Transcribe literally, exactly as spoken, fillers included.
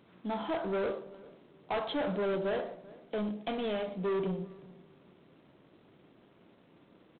Northolt Road, Orchard Boulevard, and M A S Building.